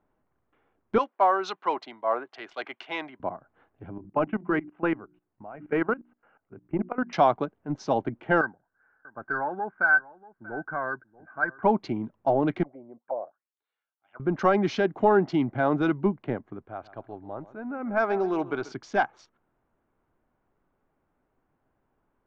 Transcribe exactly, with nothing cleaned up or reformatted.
Built Bar is a protein bar that tastes like a candy bar. They have a bunch of great flavors. My favorites are the peanut butter chocolate and salted caramel. But they're all low fat, low carb, and high protein, all in a convenient bar. I have been trying to shed quarantine pounds at a boot camp for the past couple of months, and I'm having a little bit of success.